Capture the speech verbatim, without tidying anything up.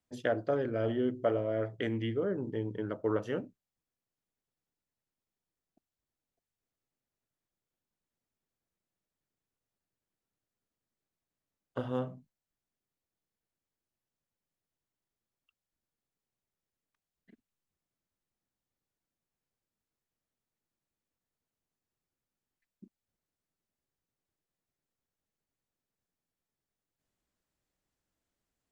alta de labio y paladar hendido en, en, en la población? Ajá.